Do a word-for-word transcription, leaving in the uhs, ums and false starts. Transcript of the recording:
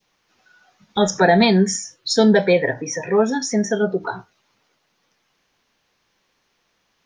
Els paraments són de pedra pissarrosa sense retocar.